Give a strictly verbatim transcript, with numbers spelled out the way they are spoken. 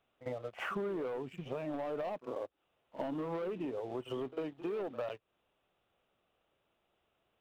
trio. She sang light opera on the radio, which was a big deal back